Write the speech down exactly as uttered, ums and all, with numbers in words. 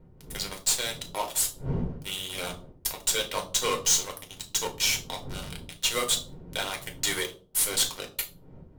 because I've turned off the, uh, I've turned on touch, so I don't need to touch on the H U Os, then I can do it first click